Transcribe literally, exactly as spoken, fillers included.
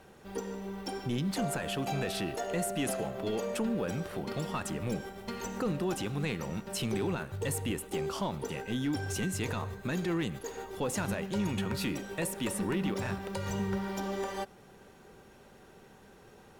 您正在收听的是 S B S 广播中文普通话节目，更多节目内容请浏览 s b s 点 com 点 a u 闲斜杠 Mandarin 或下载应用程序 S B S Radio App。